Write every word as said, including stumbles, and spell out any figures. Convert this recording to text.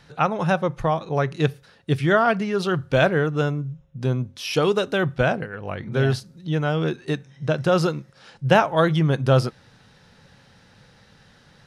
I don't have a pro like if if your ideas are better, then then show that they're better. Like there's yeah. you know it, it that doesn't that argument doesn't